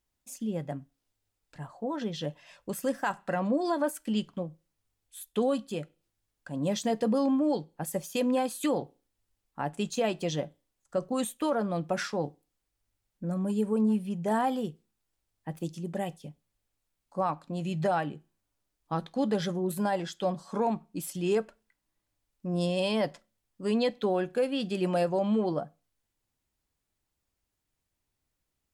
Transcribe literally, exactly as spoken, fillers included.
следом. Прохожий же, услыхав про мула, воскликнул: «Стойте! Конечно, это был мул, а совсем не осел. Отвечайте же, в какую сторону он пошел?» «Но мы его не видали», — ответили братья. «Как не видали? Откуда же вы узнали, что он хром и слеп?» «Нет, вы не только видели моего мула,